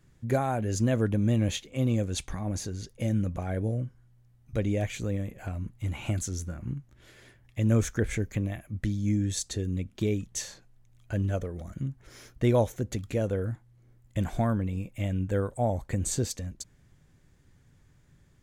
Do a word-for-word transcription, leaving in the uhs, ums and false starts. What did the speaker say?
God has never diminished any of his promises in the Bible, but he actually um, enhances them. And no scripture can be used to negate another one. They all fit together in harmony, and they're all consistent.